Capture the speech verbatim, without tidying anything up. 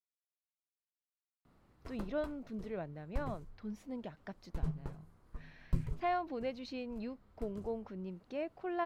또 이런 분들을 만나면 돈 쓰는 게 아깝지도 않아요. 사연 보내주신 육공공구 님께 콜라